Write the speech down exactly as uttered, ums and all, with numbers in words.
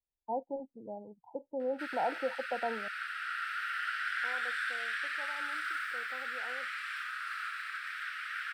حاسة انت يعني بتحسي ان انت اتنقلتي لحتة تانية. اه بس الفكرة بقى ان انت تاخدي اول